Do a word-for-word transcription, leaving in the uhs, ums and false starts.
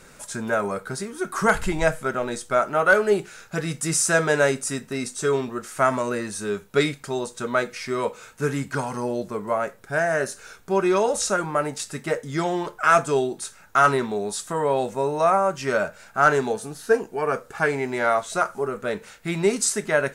to Noah, because it was a cracking effort on his part. Not only had he disseminated these two hundred families of beetles to make sure that he got all the right pairs, but he also managed to get young adult animals for all the larger animals. And think what a pain in the arse that would have been. He needs to get a